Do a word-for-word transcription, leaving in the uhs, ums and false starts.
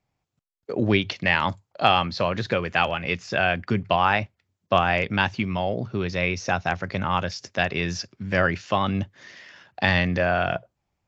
week now. Um, so I'll just go with that one. It's uh, Goodbye by Matthew Mole, who is a South African artist that is very fun and uh,